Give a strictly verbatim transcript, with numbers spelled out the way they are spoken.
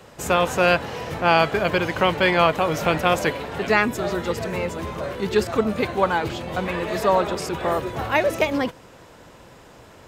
Salsa, uh, a bit of the crumping, oh, I thought it was fantastic. The dancers are just amazing. You just couldn't pick one out. I mean, it was all just superb. I was getting like